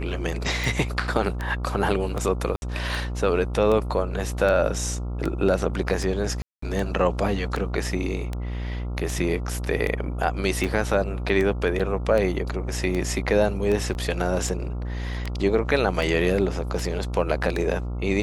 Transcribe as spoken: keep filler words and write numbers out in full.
probablemente con, con algunos otros, sobre todo con estas, las aplicaciones que venden ropa. Yo creo que sí, que sí, este, a- mis hijas han querido pedir ropa y yo creo que sí, sí quedan muy decepcionadas en, yo creo que en la mayoría de las ocasiones por la calidad. Y